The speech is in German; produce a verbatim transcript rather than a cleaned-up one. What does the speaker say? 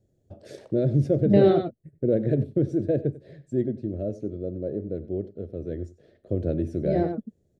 Ne? So, wenn, ja. du, wenn du ein ganz professionelles Segelteam hast, wenn du dann mal eben dein Boot äh, versenkst, kommt da nicht so geil. Ja.